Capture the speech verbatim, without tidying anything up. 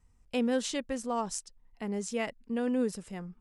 Emil Ship is lost, and as yet no news of him.